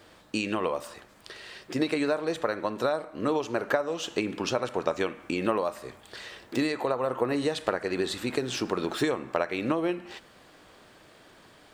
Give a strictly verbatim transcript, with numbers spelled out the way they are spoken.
y no lo hace. Tiene que ayudarles para encontrar nuevos mercados e impulsar la exportación y no lo hace. Tiene que colaborar con ellas para que diversifiquen su producción, para que innoven